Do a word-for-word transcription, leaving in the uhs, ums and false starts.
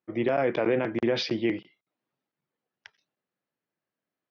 dira eta denak dira zilegi.